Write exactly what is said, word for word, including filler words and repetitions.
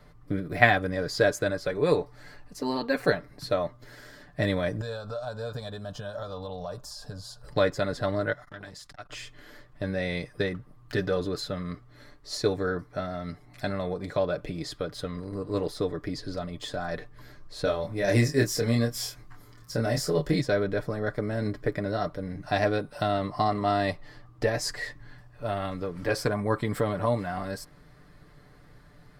we have in the other sets, then it's like, whoa, it's a little different. So anyway, the the, uh, the other thing I didn't mention are the little lights. His lights on his helmet are, are a nice touch, and they they did those with some silver, um, I don't know what you call that piece, but some little silver pieces on each side. So yeah, he's it's I mean it's it's a nice little piece. I would definitely recommend picking it up, and I have it um, on my desk, um, the desk that I'm working from at home now. And it's